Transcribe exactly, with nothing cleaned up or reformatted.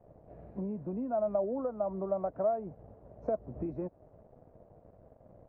ny doniana nanao olana amin'olana anankiray, certes dia